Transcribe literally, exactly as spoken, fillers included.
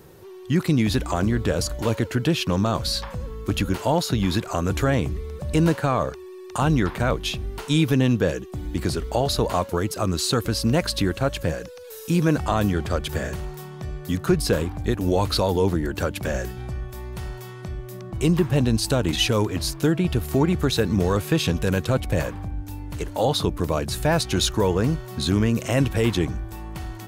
You can use it on your desk like a traditional mouse, but you can also use it on the train, in the car, on your couch, even in bed, because it also operates on the surface next to your touchpad, even on your touchpad. You could say it walks all over your touchpad. Independent studies show it's thirty to forty percent more efficient than a touchpad. It also provides faster scrolling, zooming, and paging.